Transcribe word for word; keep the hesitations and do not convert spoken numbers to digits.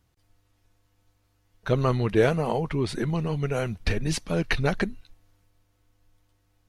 Kann man moderne Autos immer noch mit einem Tennisball knacken?